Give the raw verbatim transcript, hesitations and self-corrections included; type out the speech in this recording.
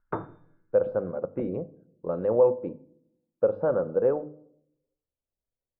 Per Sant Martí, la neu al pi; per Sant Andreu...